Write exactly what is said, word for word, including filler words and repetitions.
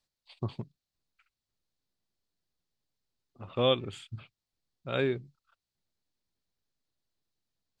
خالص. ايوه.